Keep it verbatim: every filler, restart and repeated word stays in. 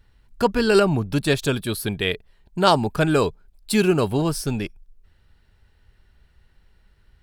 కుక్కపిల్లల ముద్దు చేష్టలు చూస్తుంటే నా ముఖంలో చిరునవ్వు వస్తుంది.